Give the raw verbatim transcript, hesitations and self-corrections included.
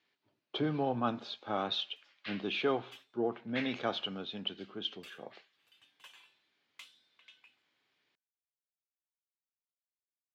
Two more months passed, and the shelf brought many customers into the crystal shop.